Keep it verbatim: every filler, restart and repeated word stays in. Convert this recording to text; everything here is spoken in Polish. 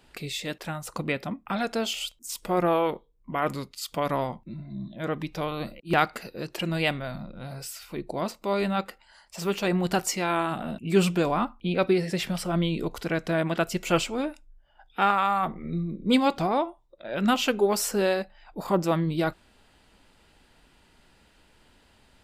jakieś trans kobietom, ale też sporo, bardzo sporo robi to, jak trenujemy swój głos, bo jednak zazwyczaj mutacja już była i obie jesteśmy osobami, u które te mutacje przeszły, a mimo to nasze głosy uchodzą jak